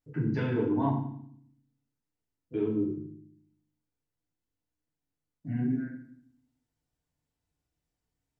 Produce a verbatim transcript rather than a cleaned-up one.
Từng chơi rồi đúng không? Ừ. Ừ.